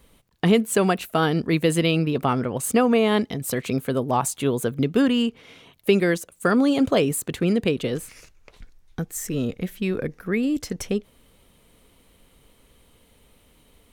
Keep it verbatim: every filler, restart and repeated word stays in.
I had so much fun revisiting The Abominable Snowman and searching for the lost jewels of Nabooti, fingers firmly in place between the pages. Let's see, if you agree to take